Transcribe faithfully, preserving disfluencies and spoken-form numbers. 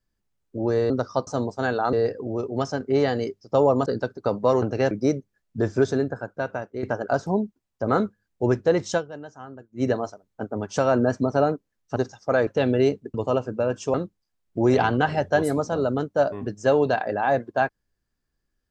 وعندك خط مثلا المصانع اللي عندك، و- ومثلا ايه يعني تطور مثلا انتاج، تكبره انت كده جديد بالفلوس اللي انت خدتها بتاعت ايه، بتاعت الاسهم. تمام. وبالتالي تشغل ناس عندك جديده مثلا. فانت لما تشغل ناس مثلا فتفتح فرع، تعمل ايه، بطاله في البلد شويه. وعلى ايوه الناحيه ايوه التانيه وصلت مثلا اه. لما انت مم. بتزود العائد بتاعك